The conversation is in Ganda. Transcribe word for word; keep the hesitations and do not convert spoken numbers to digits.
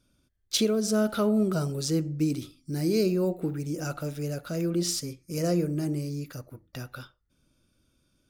Kiro za kawunga nguze bbiri naye ey'okubiri akaveera kayulise era yonna n'eyiika ku ttaka.